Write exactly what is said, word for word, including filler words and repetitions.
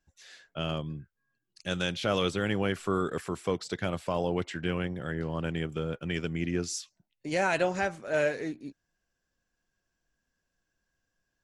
Um, and then Shiloh, is there any way for, for folks to kind of follow what you're doing? Are you on any of the, any of the medias? Yeah, I don't have, uh,